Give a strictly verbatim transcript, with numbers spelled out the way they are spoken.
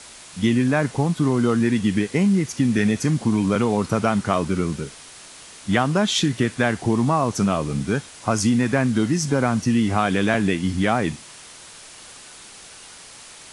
Gelirler kontrolörleri gibi en yetkin denetim kurulları ortadan kaldırıldı. Yandaş şirketler koruma altına alındı, hazineden döviz garantili ihalelerle ihya edildi.